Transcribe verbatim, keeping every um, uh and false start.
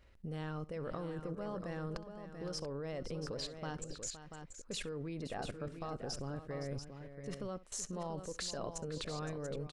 Now there were only the well-bound little red English classics, which were weeded out of her father's library to fill up the small bookshelves in the drawing room.